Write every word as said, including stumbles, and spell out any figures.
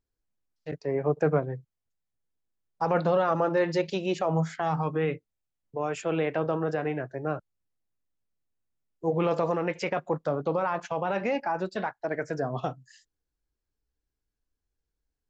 এটাই হতে পারে। আবার ধরো আমাদের যে কি কি সমস্যা হবে বয়স হলে, এটাও তো আমরা জানি না, তাই না? ওগুলো তখন অনেক চেক আপ করতে হবে। তোমার আগ সবার আগে কাজ হচ্ছে ডাক্তারের কাছে যাওয়া।